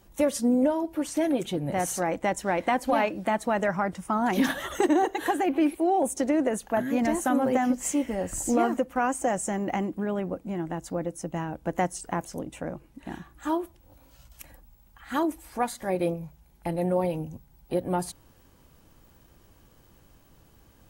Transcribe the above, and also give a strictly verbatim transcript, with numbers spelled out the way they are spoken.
There's no percentage in this. That's right. That's right. That's why. Yeah. That's why they're hard to find, because they'd be fools to do this. But I you know, some of them see this. love yeah. the process, and and really, you know, that's what it's about. But that's absolutely true. Yeah. How how frustrating and annoying it must